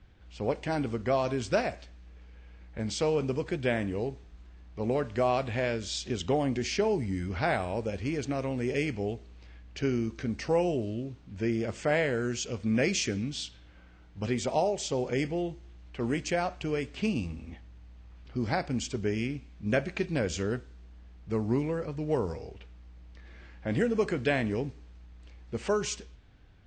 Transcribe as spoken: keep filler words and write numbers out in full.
So what kind of a God is that? And so in the book of Daniel, the Lord God has is going to show you how that He is not only able to control the affairs of nations, but He's also able to reach out to a king who happens to be Nebuchadnezzar, the ruler of the world. And here in the book of Daniel, the first